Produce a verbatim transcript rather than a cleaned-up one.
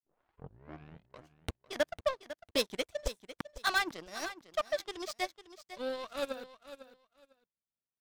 Ya da futbol. Belki de tenis. Aman canım. Çok meşgulüm işte. Oo, evet.